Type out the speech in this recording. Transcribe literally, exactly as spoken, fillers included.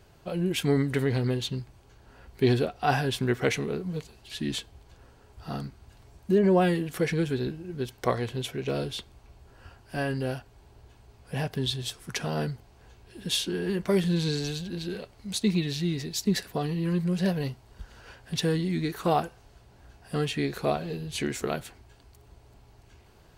uh, some different kind of medicine, because I had some depression with, with the disease. Um, I didn't know why depression goes with it, with Parkinson's, but it does. And uh, what happens is over time, this, uh, Parkinson's is, is a sneaky disease. It sneaks up on you. You don't even know what's happening until you, you get caught. And once you get caught, it's yours for life.